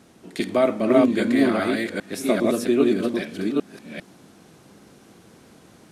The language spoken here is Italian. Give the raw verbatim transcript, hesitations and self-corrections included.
Che barba lunga che hai, è stato davvero divertente.